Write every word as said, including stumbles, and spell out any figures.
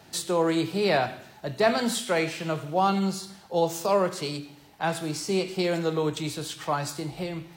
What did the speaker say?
story here, a demonstration of one's authority as we see it here in the Lord Jesus Christ. In him